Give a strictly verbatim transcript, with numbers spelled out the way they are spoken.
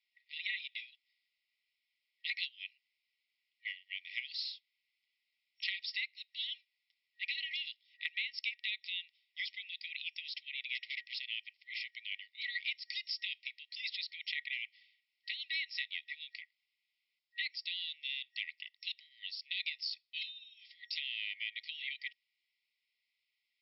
Well, yeah, you do. I got one. Where, around the house? Chapstick, lip balm? They got it all at manscaped dot com. Use promo code E T H O S twenty to get twenty percent off and free shipping on your order. It's good stuff, people. Please just go check it out. Tell them Dan sent you. They won't care. Next on the docket, Clippers, Nuggets, overtime. Nikola Jokic.